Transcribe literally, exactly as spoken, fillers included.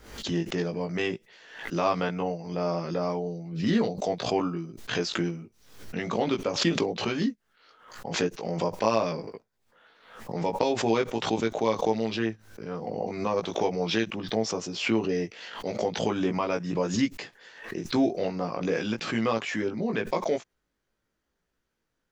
qui étaient là-bas. Mais là, maintenant, là, là où on vit, on contrôle presque une grande partie de notre vie. En fait, on va pas, euh, on va pas aux forêts pour trouver quoi, quoi manger. Euh, On a de quoi manger tout le temps, ça c'est sûr, et on contrôle les maladies basiques et tout. On a l'être humain actuellement n'est pas